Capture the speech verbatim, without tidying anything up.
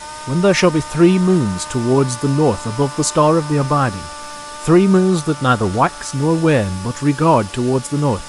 when there shall be three moons towards the north above the star of the Abadi, three moons that neither wax nor wane, but regard towards the north.